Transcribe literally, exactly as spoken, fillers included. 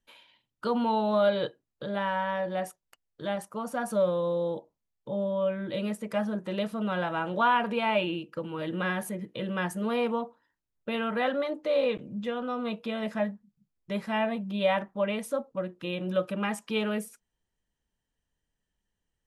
como l- la- las, las cosas o, o en este caso el teléfono a la vanguardia y como el más, el, el más nuevo, pero realmente yo no me quiero dejar, dejar guiar por eso porque lo que más quiero es